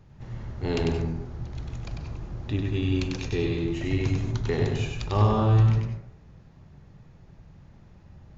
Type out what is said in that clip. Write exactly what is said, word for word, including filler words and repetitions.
and dpkg dash I